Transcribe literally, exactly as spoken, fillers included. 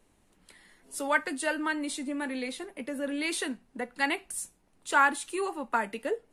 So what is Jalman-Nishijima relation? It is a relation that connects charge q of a particle